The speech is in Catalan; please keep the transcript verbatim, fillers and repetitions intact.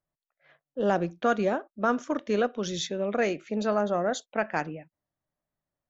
La victòria va enfortir la posició del rei, fins aleshores precària.